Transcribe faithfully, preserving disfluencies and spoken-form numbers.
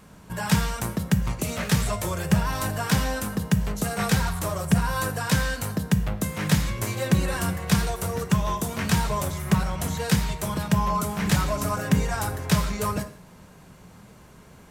این روزا پر دردم، چرا رفتارا زردن، دیگه میرم کلافه و داغون نباش، فراموشت میکنم آروم یواش. آره میرم تا خیالت